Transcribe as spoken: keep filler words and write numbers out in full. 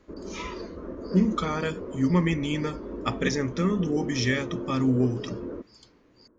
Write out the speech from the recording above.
Um cara e uma menina apresentando o objeto para o outro.